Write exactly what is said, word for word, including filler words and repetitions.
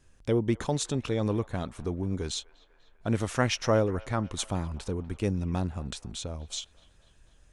They would be constantly on the lookout for the Woongas, and if a fresh trail or a camp was found, they would begin the manhunt themselves.